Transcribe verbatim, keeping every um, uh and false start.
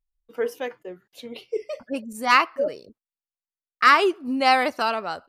perspective to me. Exactly. I never thought about